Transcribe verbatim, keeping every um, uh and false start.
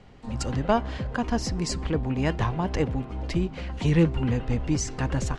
მიწოდება გათასვისუფლებულია დამატებითი ღირებულებების გადასახადების